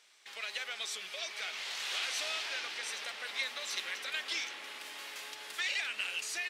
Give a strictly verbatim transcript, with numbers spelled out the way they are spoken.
Por allá vemos un volcán. Paso de lo que se está perdiendo si no están aquí. ¡Vean al centro!